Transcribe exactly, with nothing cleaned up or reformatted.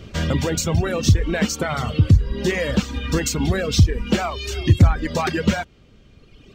and bring some real shit next time. Yeah, bring some real shit. Yo, you thought you bought your back.